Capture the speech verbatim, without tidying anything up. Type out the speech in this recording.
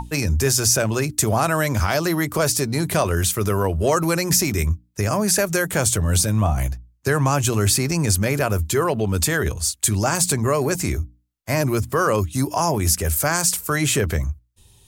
and disassembly to honoring highly requested new colors for their award-winning seating, they always have their customers in mind. Their modular seating is made out of durable materials to last and grow with you. And with Burrow, you always get fast, free shipping.